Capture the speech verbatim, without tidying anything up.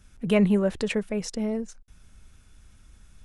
Again he lifted her face to his.